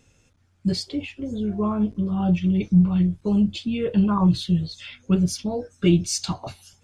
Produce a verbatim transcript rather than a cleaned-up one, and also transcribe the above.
The station is run largely by volunteer announcers, with a small paid staff.